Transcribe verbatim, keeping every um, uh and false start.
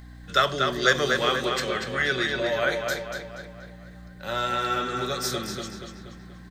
double lemon one, which I really like. Um, we've got some